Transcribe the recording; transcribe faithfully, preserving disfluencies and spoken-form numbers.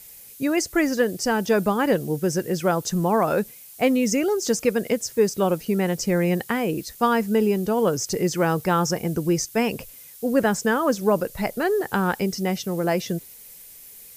U S President uh, Joe Biden will visit Israel tomorrow, and New Zealand's just given its first lot of humanitarian aid, five million dollars to Israel, Gaza and the West Bank. Well, with us now is Robert Patman, uh, International Relations.